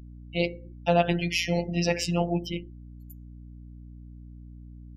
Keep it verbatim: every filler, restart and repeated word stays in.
et à la réduction des accidents routiers.